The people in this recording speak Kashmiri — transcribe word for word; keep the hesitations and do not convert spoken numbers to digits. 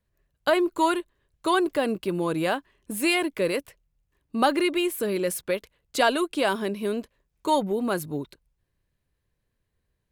أمۍ کوٚر کونکن کِہ موریہ زیر کٔرِتھ مغربی سٲحلس پٮ۪ٹھ چالوکیاہن ہُنٛد قوبوٗ مضبوٗط۔